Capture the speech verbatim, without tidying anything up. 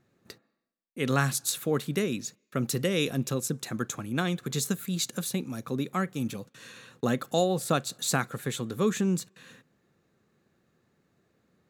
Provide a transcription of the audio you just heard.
It lasts forty days, from today until September twenty-ninth, which is the feast of Saint Michael the Archangel. Like all such sacrificial devotions,